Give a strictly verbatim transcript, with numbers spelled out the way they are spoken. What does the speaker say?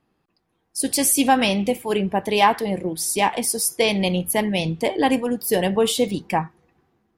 Successivamente fu rimpatriato in Russia e sostenne inizialmente la rivoluzione bolscevica.